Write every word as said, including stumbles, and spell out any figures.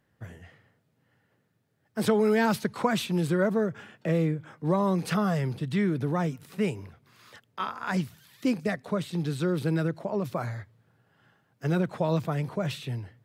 Right? And so when we ask the question, is there ever a wrong time to do the right thing? I think that question deserves another qualifier, another qualifying question.